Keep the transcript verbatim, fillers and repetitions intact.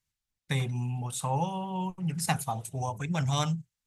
tìm một số những sản phẩm phù hợp với mình hơn.